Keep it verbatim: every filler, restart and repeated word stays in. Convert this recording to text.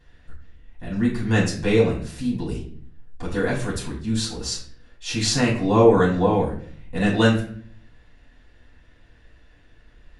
and recommenced bailing feebly, but their efforts were useless. She sank lower and lower, and at length